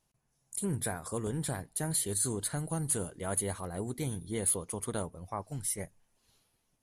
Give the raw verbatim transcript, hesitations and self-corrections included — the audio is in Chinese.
听展和轮展将协助参观者了解好莱坞电影业所做出的文化贡献。